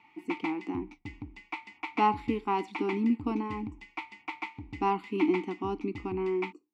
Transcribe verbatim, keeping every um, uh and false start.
کردن. برخی قدردانی می کنند، برخی انتقاد می کنند،